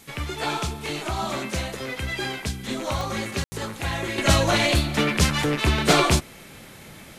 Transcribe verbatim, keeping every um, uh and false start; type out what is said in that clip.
Don Quixote, you always get so carried away. Don